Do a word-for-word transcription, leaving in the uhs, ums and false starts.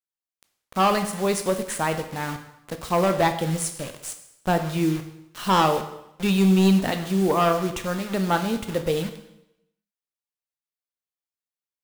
Carling's voice was excited now, the color back in his face. But you, how? Do you mean that you are returning the money to the bank?